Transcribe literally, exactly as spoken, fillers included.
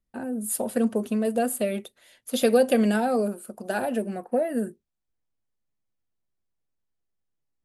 Ah, sofre um pouquinho, mas dá certo. Você chegou a terminar a faculdade, alguma coisa?